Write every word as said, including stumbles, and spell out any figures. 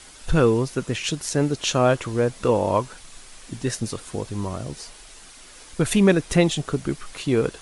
proposed that they should send the child to Red Dog, a distance of forty miles, where female attention could be procured